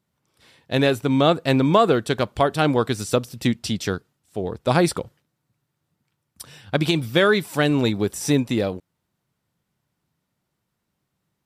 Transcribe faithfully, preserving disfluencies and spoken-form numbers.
And as the mother and the mother took up part-time work as a substitute teacher for the high school. I became very friendly with Cynthia.